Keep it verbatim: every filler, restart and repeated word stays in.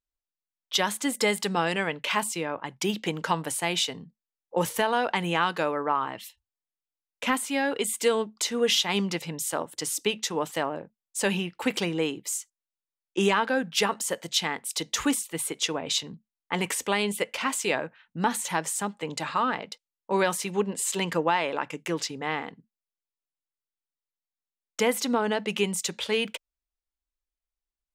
Just as Desdemona and Cassio are deep in conversation, Othello and Iago arrive. Cassio is still too ashamed of himself to speak to Othello, so he quickly leaves. Iago jumps at the chance to twist the situation and explains that Cassio must have something to hide, or else he wouldn't slink away like a guilty man. Desdemona begins to plead